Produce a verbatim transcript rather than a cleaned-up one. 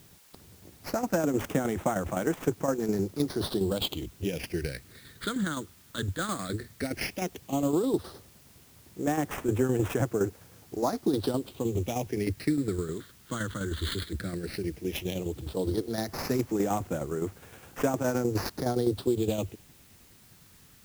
South Adams County firefighters took part in an interesting rescue yesterday. Somehow, a dog got stuck on a roof. Max, the German Shepherd, likely jumped from the balcony to the roof. Firefighters assisted Commerce City Police and Animal Control to get Max safely off that roof. South Adams County tweeted out